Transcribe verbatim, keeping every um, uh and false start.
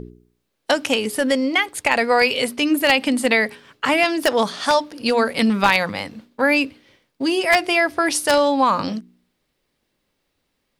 Okay, so the next category is things that I consider items that will help your environment, right? We are there for so long.